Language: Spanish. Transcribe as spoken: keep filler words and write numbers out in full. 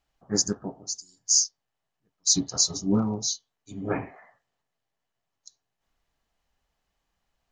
Es de pocos días. Deposita sus huevos y muere.